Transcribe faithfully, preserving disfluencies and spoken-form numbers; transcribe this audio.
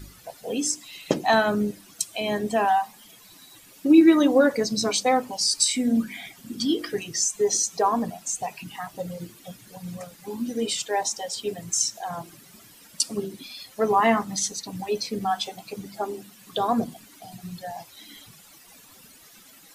the police. Um, and uh, we really work as massage therapists to decrease this dominance that can happen in, in, when we're really stressed as humans. Um, we rely on this system way too much, and it can become dominant. And uh,